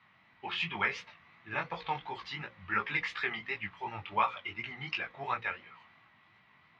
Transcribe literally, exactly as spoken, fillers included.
Au sud-ouest, l'importante courtine bloque l'extrémité du promontoire et délimite la cour intérieure.